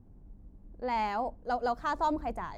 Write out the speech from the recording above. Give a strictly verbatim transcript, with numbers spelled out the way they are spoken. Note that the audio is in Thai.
แล้วเราเราค่าซ่อมใครจ่าย